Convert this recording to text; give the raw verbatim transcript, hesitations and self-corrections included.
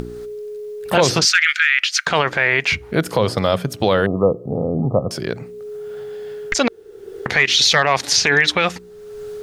That's close. The second page. It's a color page. It's close enough. It's blurry, but uh, you can kind of see it. It's a page to start off the series with.